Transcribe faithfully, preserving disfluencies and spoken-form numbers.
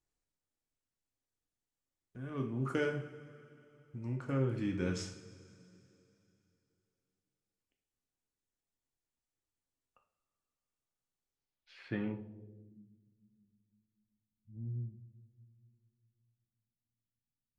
Eu nunca, nunca vi dessa. Sim. Hum.